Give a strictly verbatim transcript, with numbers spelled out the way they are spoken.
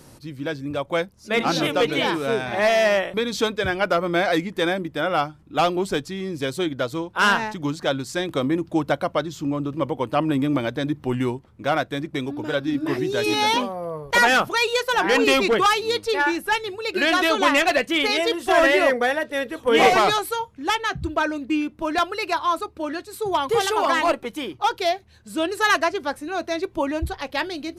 Ti village lingakwe. Mais eh mais son tenanga da mais ay tenen bitena la. La ngo seti nzeso idaso. Ti go jusqu'à le cinq mais nous kota kapadi sungondo ma pas contamne ngeng manga tendi polio. Ngana tendi pengo kopela di covid a kita. L'un des points. L'un des points n'est pas de polio. Là na tumbalombi polio mulega onso polio tu so encore la petit. OK. Zone ça la gati vacciner au tenji polio tu akamengi